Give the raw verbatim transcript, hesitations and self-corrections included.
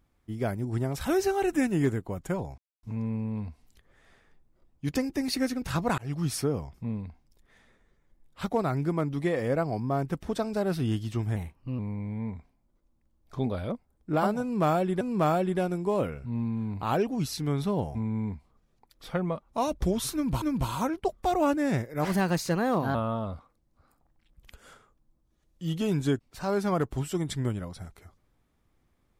이게 아니고 그냥 사회생활에 대한 얘기가 될 것 같아요. 음. 유땡땡 씨가 지금 답을 알고 있어요. 음. 학원 안 그만두게 애랑 엄마한테 포장 잘해서 얘기 좀 해. 음. 그건가요? 라는 어. 말이라는 말이라는 걸 음. 알고 있으면서 음. 설마 아 보스는 말은 말을 똑바로 하네 라고 생각하시잖아요. 아. 이게 이제 사회생활의 보수적인 측면이라고 생각해요.